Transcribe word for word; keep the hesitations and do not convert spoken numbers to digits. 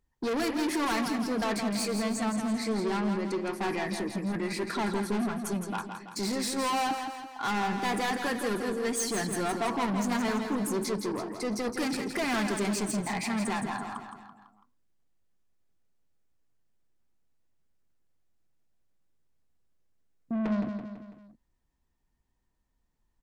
也未必说完全做到城市跟乡村是一样的这个发展水平，或者是靠得非常近吧。只是说，呃，大家各自有各自的选择，包括我们现在还有户籍制度，这就更是更让这件事情难上加难了。嗯。